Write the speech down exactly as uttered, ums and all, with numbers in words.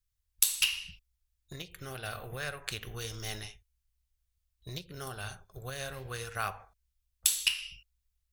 Nick Nola wero kit wer mene? Nick Nola wero wer rap.